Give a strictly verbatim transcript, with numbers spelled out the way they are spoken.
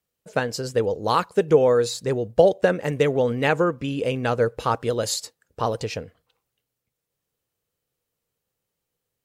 fences, they will lock the doors, they will bolt them, and there will never be another populist politician.